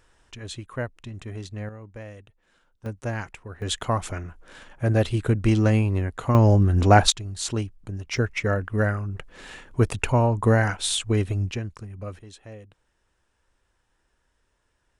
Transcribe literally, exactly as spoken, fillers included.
as he crept into his narrow bed, that that were his coffin, and that he could be lain in a calm and lasting sleep in the churchyard ground, with the tall grass waving gently above his head.